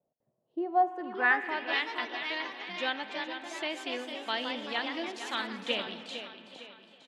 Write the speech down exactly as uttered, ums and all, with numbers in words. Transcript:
He was the He was the grandfather of grandfather actor of actor Jonathan Jonathan Cecil Cecil by by his his youngest youngest son son David. David.